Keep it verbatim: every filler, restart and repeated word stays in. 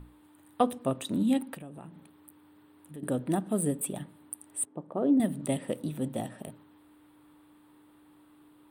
Odpocznij jak krowa. Wygodna pozycja. Spokojne wdechy i wydechy.